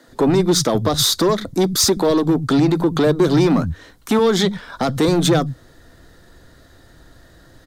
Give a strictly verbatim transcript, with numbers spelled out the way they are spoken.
Comigo está o pastor e psicólogo clínico Kleber Lima, que hoje atende a